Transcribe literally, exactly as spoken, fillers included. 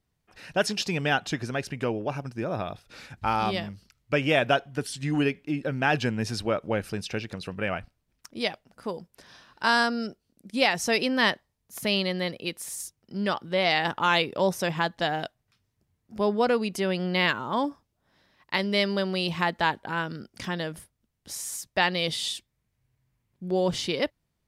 That's an interesting amount too, because it makes me go, well, what happened to the other half? Um, yeah. But yeah, that that's you would imagine this is where, where Flint's treasure comes from. But anyway. Yeah, cool. Um, yeah, so in that scene and then it's not there, I also had the, well, what are we doing now? And then when we had that um, kind of Spanish warship